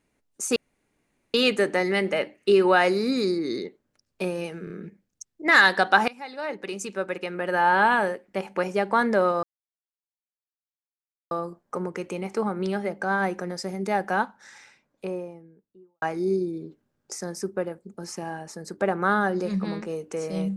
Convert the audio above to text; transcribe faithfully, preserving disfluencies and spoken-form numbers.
Sí, sí, totalmente. Igual, em, nada, capaz es algo del principio, porque en verdad después ya cuando como que tienes tus amigos de acá y conoces gente de acá, em, igual son súper, o sea, son súper amables, como Ujú, que te, sí.